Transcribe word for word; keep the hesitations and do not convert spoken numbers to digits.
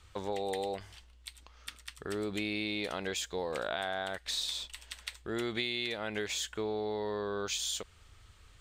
Ruby underscore axe, Ruby underscore